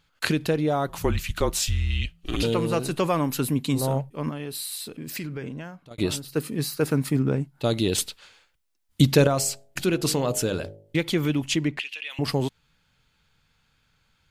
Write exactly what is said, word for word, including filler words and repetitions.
kryteria kwalifikacji... Czy tą zacytowaną przez Mickinsa. No. Ona jest Filbey, nie? Tak jest. Stef- jest Stephen Filbey. Tak jest. I teraz, które to są A C L-e? Jakie według ciebie kryteria muszą